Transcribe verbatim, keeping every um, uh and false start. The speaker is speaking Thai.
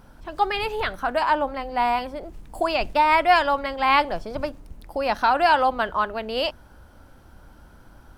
ฉันก็ไม่ได้เถียงเขาด้วยอารมณ์แรงๆฉันคุยกับแกด้วยอารมณ์แรงๆเดี๋ยวฉันจะไปคุยกับเขาด้วยอารมณ์อ่อนๆกว่านี้